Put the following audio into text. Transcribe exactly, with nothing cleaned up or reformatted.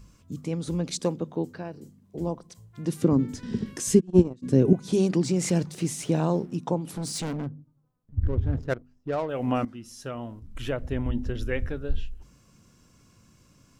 E temos uma questão para colocar logo de, de fronte, que seria esta: o que é inteligência artificial e como funciona? A inteligência artificial é uma ambição que já tem muitas décadas.